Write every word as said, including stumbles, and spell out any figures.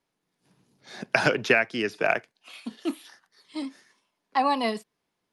Oh, Jackie is back. I wanna